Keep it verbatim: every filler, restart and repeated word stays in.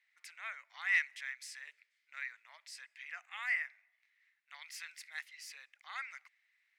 It's a no. I am, James said. No, you're not, said Peter. I am. Nonsense, Matthew said. I'm the...